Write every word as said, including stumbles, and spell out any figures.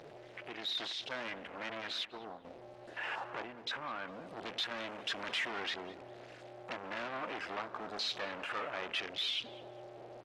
It has sustained many a storm, but in time it attained to maturity, and now is likely to stand for ages.